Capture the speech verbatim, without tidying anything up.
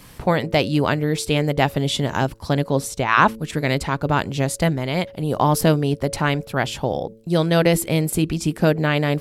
important that you understand the definition of clinical staff, which we're going to talk about in just a minute, and you also meet the time threshold. You'll notice in C P T code nine nine